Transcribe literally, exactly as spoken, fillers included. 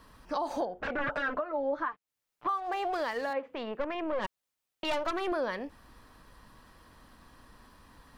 โอ้โหไปดูอามก็รู้ค่ะห้องไม่เหมือนเลยสีก็ไม่เหมือนเตียงก็ไม่เหมือน